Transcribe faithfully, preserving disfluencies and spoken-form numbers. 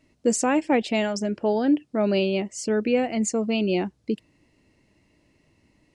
The Sci-Fi channels in Poland, Romania, Serbia and Slovenia became